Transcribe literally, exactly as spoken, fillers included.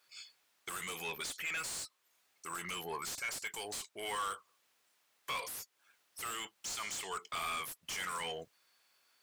the removal of his penis, the removal of his testicles, or both, through some sort of general